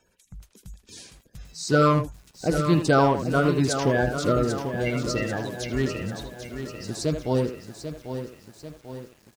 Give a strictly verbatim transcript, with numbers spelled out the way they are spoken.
So, as you can tell, none of these tracks are names and reasons. So simply, simply, simply.